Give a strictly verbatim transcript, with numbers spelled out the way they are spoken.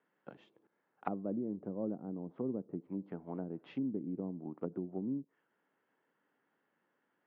داشت. اولی انتقال عناصر و تکنیک هنر چین به ایران بود و دومی